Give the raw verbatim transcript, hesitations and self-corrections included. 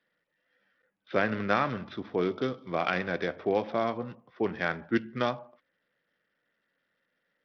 Seinem Namen zufolge war einer der Vorfahren von Herrn Büttner